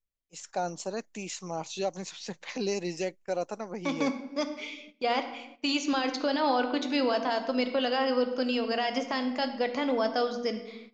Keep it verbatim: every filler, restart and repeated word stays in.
इसका आंसर है तीस मार्च, जो आपने सबसे पहले रिजेक्ट करा था ना, वही है। यार, तीस मार्च को ना और कुछ भी हुआ था तो मेरे को लगा वो तो नहीं होगा, राजस्थान का गठन हुआ था उस दिन।